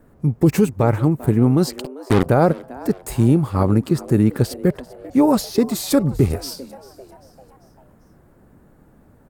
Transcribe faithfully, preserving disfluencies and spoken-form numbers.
بہٕ چھس برہم فلمہ منز کردار تہٕ تھیم ہاونہٕ کس طریقس پیٹھ یہ اوس سیٚد سیوٚد بے حیس۔